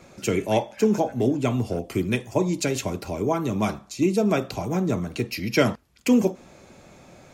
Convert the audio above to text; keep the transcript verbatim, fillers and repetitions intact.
罪惡，中國冇任何權力可以制裁台灣人民，只因為台灣人民嘅主張。中國